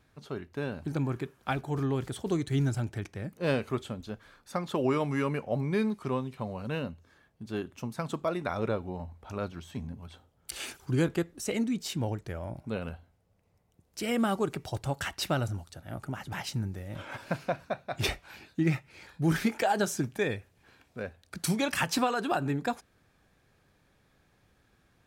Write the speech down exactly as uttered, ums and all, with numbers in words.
상처일 때 일단 뭐 이렇게 알코올로 이렇게 소독이 돼 있는 상태일 때, 네, 그렇죠. 이제 상처 오염 위험이 없는 그런 경우에는 이제 좀 상처 빨리 나으라고 발라줄 수 있는 거죠. 우리가 이렇게 샌드위치 먹을 때요, 네네, 잼하고 이렇게 버터 같이 발라서 먹잖아요. 그럼 아주 맛있는데 이게, 이게 무릎이 까졌을 때, 네, 그 두 개를 같이 발라주면 안 됩니까?